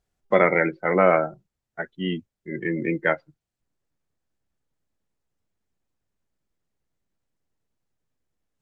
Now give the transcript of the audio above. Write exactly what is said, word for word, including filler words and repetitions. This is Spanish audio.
para realizarla aquí en, en- en casa.